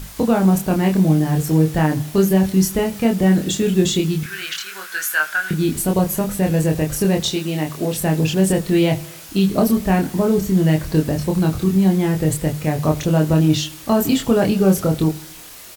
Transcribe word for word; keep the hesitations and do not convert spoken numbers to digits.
fogalmazta meg Molnár Zoltán. Hozzáfűzte, kedden sürgősségi gyűlést hívott össze a Tanügyi Szabad Szakszervezetek Szövetségének országos vezetője, így azután valószínűleg többet fognak tudni a nyelvtesztekkel kapcsolatban is. Az iskola igazgató